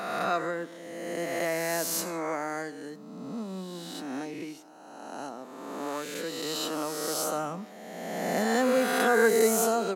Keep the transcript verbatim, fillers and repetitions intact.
maybe more traditional for some. And then we've covered these other